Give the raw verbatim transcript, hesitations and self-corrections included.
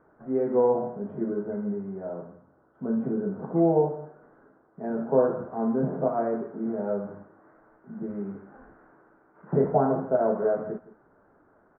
Diego when she was in the uh, when she was in school, and of course on this side we have the Tijuana style dress.